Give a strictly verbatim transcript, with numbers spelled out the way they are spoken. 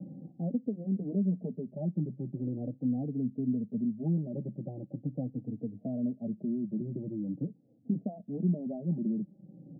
அடுத்த இரண்டு உலகக்கோப்பை கால்பந்து போட்டிகளை நடத்தும் நாடுகளை தேர்ந்தெடுப்பதில் ஊழல் நடைபெற்றதான குற்றச்சாட்டு குறித்த விசாரணை அறிக்கையை வெளியிடுவது என்று ஃபிஃபா ஒருமனதாக முடிவெடுத்தது.